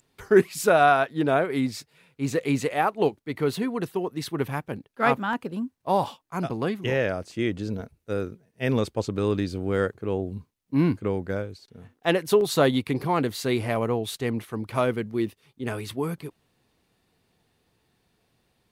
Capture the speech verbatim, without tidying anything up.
for his, uh, you know, his his his outlook, because who would have thought this would have happened? Great uh, marketing. Oh, unbelievable! Uh, yeah, it's huge, isn't it? The endless possibilities of where it could all mm. could all go. So. And it's also, you can kind of see how it all stemmed from COVID with, you know, his work at